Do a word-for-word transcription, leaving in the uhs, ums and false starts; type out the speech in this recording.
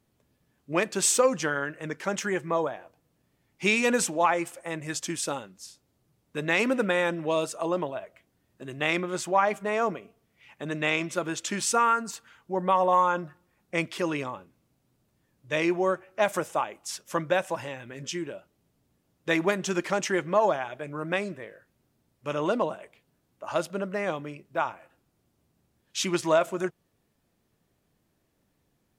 went to sojourn in the country of Moab, he and his wife and his two sons. The name of the man was Elimelech, and the name of his wife Naomi, and the names of his two sons were Mahlon and Chilion. They were Ephrathites from Bethlehem in Judah. They went into the country of Moab and remained there. But Elimelech, the husband of Naomi, died. She was left with her